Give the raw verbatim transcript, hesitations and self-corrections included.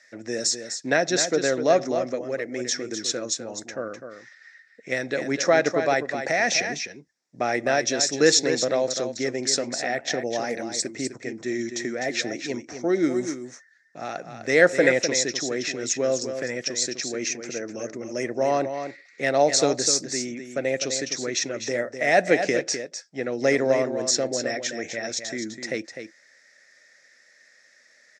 of this, this not just not for just their for loved one, but what it means for themselves long term. And, uh, and we try uh, we to provide, provide compassion, compassion by not, by just, not just listening, listening, but also, but also giving some actionable items that people can do to actually, actually improve, improve uh, uh, their, their financial situation as well as the financial situation for their loved one later on. And also, and also this, the, the financial situation of their advocate, advocate you know, later, you know, later on when someone, someone actually has, has to take, take